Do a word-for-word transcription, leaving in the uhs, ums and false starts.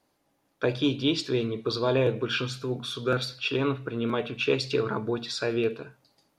Такие действия не позволяют большинству государств-членов принимать участие в работе Совета.